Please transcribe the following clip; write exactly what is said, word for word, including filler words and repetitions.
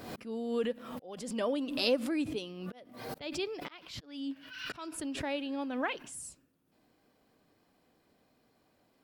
good or just knowing everything, but they didn't actually concentrating on the race.